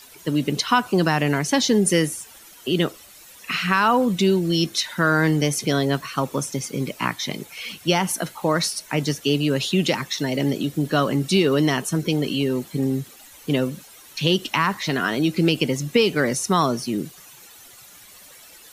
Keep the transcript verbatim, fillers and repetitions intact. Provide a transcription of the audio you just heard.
that we've been talking about in our sessions is, you know, how do we turn this feeling of helplessness into action? Yes, of course, I just gave you a huge action item that you can go and do. And that's something that you can, you know, take action on, and you can make it as big or as small as you